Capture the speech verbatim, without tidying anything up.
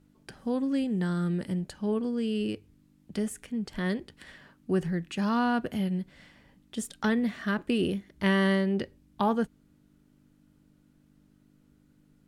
totally numb and totally discontent with her job and just unhappy, and all the